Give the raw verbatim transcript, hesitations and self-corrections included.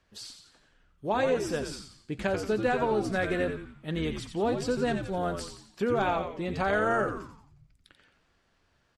Why is this? Because the devil is negative, and he exploits his influence throughout the entire earth.